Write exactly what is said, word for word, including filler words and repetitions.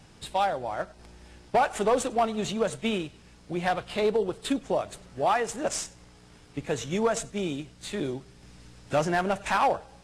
FireWire. But for those that want to use U S B, we have a cable with two plugs. Why is this? Because U S B two doesn't have enough power.